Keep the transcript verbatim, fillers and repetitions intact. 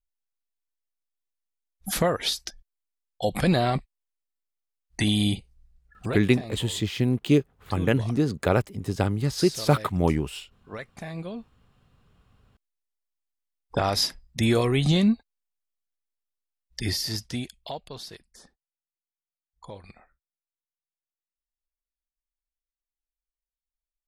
First, open up the بلڈنگ ایسوسیشن کہِ فنڈن ہٕنٛدِس غلط انتظامیہ سۭتۍ سخ مویوٗس. Rectangle. That's the origin. This is the opposite corner.